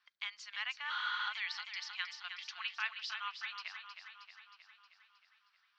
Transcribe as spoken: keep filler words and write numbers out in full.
And Zomedica, others with discounts of up to twenty-five percent off retail.